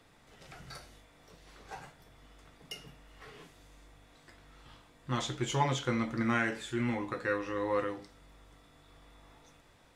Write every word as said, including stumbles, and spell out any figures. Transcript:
Наша печеночка напоминает свиную, как я уже говорил.